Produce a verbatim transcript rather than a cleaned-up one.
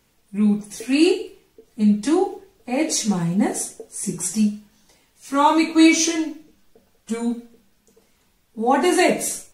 root three into h minus sixty. From equation two, what is x?